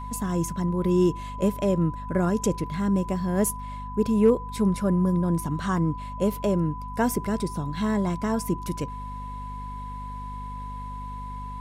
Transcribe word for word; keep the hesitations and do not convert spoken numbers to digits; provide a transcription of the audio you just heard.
ไซสุพรรณบุรี เอฟ เอ็ม หนึ่งร้อยเจ็ดจุดห้า เมกะเฮิรตซ์วิทยุชุมชนเมืองนนท์สัมพันธ์ เอฟ เอ็ม เก้าสิบเก้าจุดสองห้า และ เก้าสิบจุดเจ็ด